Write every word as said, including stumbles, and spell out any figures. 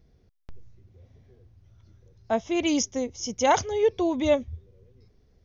аферисты в сетях на ютубе